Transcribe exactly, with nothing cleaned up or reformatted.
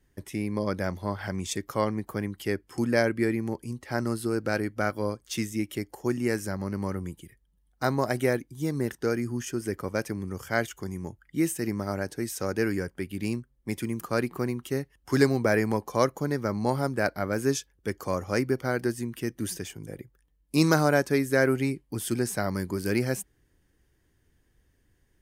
ما آدم ها همیشه کار میکنیم که پول در بیاریم و این تنازع برای بقا چیزیه که کلی از زمان ما رو میگیره. اما اگر یه مقداری هوش و ذکاوتمون رو خرج کنیم و یه سری مهارت‌های ساده رو یاد بگیریم، میتونیم کاری کنیم که پولمون برای ما کار کنه و ما هم در عوضش به کارهایی بپردازیم که دوستشون داریم. این مهارت‌های ضروری اصول سرمایه‌گذاری هست